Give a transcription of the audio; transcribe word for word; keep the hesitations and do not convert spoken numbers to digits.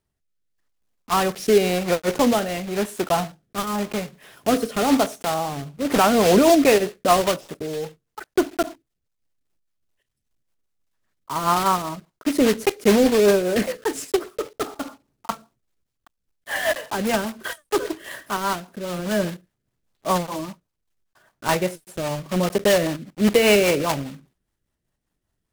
아, 역시 열턴 만에 이럴 수가. 아, 이렇게. 어, 진짜 잘한다, 진짜. 이렇게 나는 어려운 게 나와가지고. 아, 그치, 그 책 제목을 해가지고. 아니야. 아, 그러면은, 어, 알겠어. 그럼 어쨌든, 이 대 영.